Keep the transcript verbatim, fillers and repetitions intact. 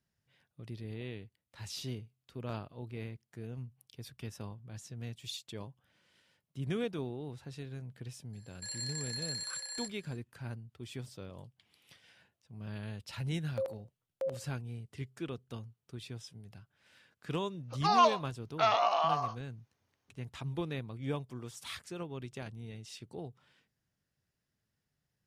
우리를 다시 돌아오게끔 계속해서 말씀해 주시죠. 니느웨도 사실은 그랬습니다. 니느웨는 악독이 가득한 도시였어요. 정말 잔인하고 우상이 들끓었던 도시였습니다. 그런 니느웨마저도 하나님은 그냥 단번에 막 유황불로 싹 쓸어버리지 아니시고